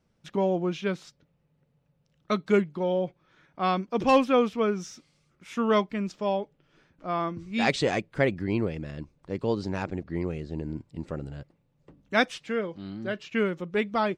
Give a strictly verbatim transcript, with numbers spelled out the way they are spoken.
goal was just a good goal. Um, Opozo's was Sorokin's fault. Um, he, Actually, I credit Greenway, man. That goal doesn't happen if Greenway isn't in, in front of the net. That's true. Mm. That's true. If a big guy